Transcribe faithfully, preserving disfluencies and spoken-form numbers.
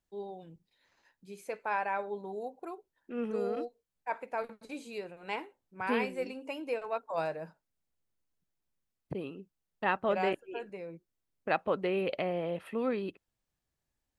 o, de separar o lucro Uhum. do capital de giro, né? Mas ele Sim, entendeu agora, sim. Para poder, graças a Deus. para poder é, fluir,